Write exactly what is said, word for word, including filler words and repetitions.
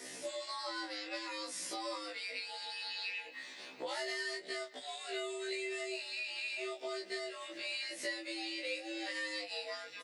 الله مع الصابرين ولا تقولوا لمن يقتل في سبيل الله